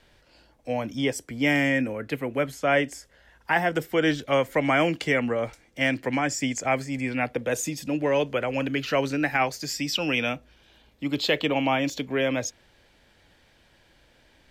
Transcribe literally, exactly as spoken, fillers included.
on E S P N or different websites. I have the footage uh, from my own camera and from my seats. Obviously, these are not the best seats in the world, but I wanted to make sure I was in the house to see Serena. You could check it on my Instagram. That's